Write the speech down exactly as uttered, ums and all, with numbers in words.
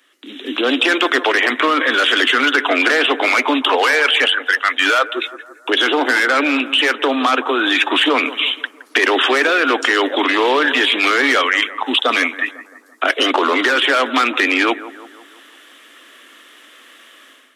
Yo entiendo que, por ejemplo, en las elecciones de Congreso, como hay controversias entre candidatos, pues eso genera un cierto marco de discusión. Pero fuera de lo que ocurrió el diecinueve de abril, justamente, en Colombia se ha mantenido